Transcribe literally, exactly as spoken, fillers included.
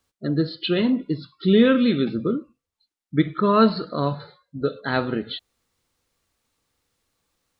and this trend is clearly visible because of the average.